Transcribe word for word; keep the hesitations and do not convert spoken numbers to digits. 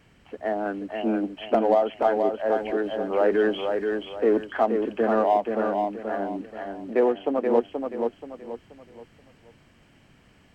and, and spent a lot of time with editors and writers. Writers, they would come to dinner often, and, and they were some of the most, some of the most, some of the most, some of the most.